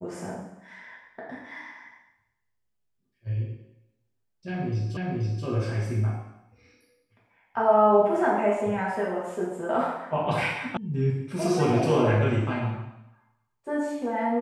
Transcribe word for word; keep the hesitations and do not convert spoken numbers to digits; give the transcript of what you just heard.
不算。哎，这样你这样你做的开心吗？呃，我不是很开心啊，所以我辞职了。哦，OK，你不是说你做了两个礼拜吗？之前